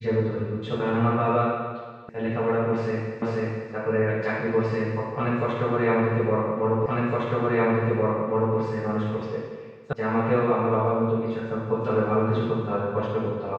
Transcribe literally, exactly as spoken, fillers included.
হিসেবে তুমি বুঝছো, কারণ আমার বাবা লেখাপড়া করছে করছে, তারপরে চাকরি করছে, অনেক কষ্ট করে আমাদেরকে বড় বড় অনেক কষ্ট করে আমাদেরকে বড় বড় করছে, মানুষ করছে, যে আমাকেও আমার বাবার মতো কিছু একটা করতে হবে, ভালো কিছু করতে হবে, কষ্ট করতে হবে।